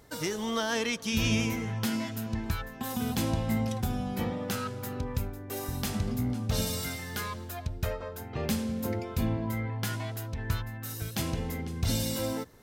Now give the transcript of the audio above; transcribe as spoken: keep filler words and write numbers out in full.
На реки